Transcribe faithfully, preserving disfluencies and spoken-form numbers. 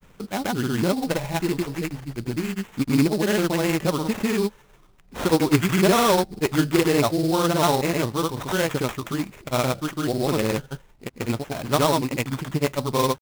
Bowser know that I have to complete the disease. You know where they're playing cover two. So if you know that you're getting a horizontal and a vertical stretch of for free, uh, free, free one there in the flat zone, and you can take cover both.